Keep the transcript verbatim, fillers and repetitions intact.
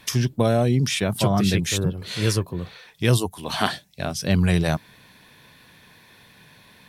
çocuk bayağı iyiymiş ya falan demiştim. Çok teşekkür ederim. Yaz okulu. Yaz okulu. Heh, yaz Emre ile yap.